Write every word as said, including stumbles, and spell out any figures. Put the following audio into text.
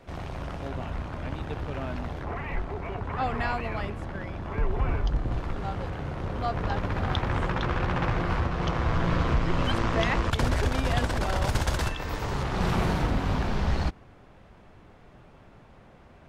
Hold on. I need to put on... Oh, now the light's green. Love it. Love that. You can just back into me as well.